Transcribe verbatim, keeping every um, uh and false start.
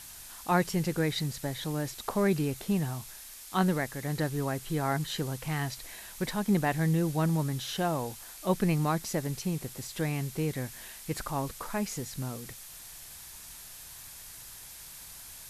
Arts Integration Specialist Corey Diaquino. On the record on W I P R, I'm Sheila Cast. We're talking about her new one-woman show, opening March seventeenth at the Strand Theater. It's called Crisis Mode.